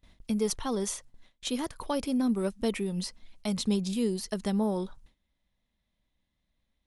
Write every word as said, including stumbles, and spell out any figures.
In this palace, she had quite a number of bedrooms and made use of them all.